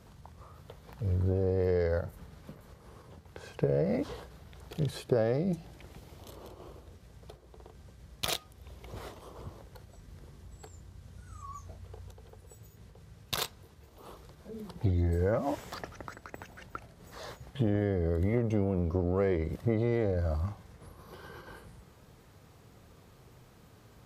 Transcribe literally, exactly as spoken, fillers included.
There. Stay. Okay, stay. Yeah. Yeah, you're doing great. Yeah.